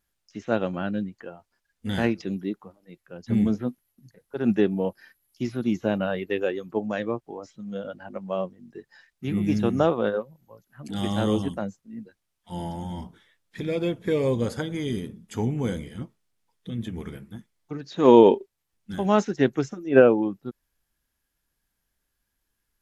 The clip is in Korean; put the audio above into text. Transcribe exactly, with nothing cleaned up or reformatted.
지사가 많으니까 네. 자격증도 있고 하니까 음. 전문성 그런데 뭐 기술 이사나 이래가 연봉 많이 받고 왔으면 하는 마음인데 미국이 음. 좋나 봐요. 뭐 한국에 잘 오지도 아, 않습니다. 어, 필라델피아가 살기 좋은 모양이에요? 어떤지 모르겠네. 그렇죠. 네. 토마스 제퍼슨이라고